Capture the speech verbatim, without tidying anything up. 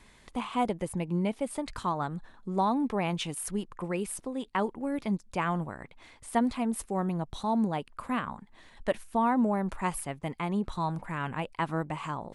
At the head of this magnificent column, long branches sweep gracefully outward and downward, sometimes forming a palm-like crown, but far more impressive than any palm crown I ever beheld.